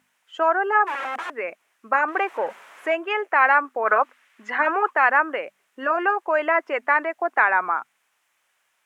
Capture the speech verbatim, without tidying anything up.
ᱥᱚᱨᱚᱞᱟ ᱢᱚᱱᱫᱤᱨ ᱨᱮ ᱵᱟᱸᱵᱽᱲᱮ ᱠᱚ ᱥᱮᱸᱜᱮᱞ ᱛᱟᱲᱟᱢ ᱯᱚᱨᱚᱵᱽ ᱡᱷᱟᱹᱢᱩ ᱛᱟᱲᱟᱢ ᱨᱮ ᱞᱚᱞᱚ ᱠᱚᱭᱞᱟ ᱪᱮᱛᱟᱱ ᱨᱮᱠᱚ ᱛᱟᱲᱟᱢᱟ।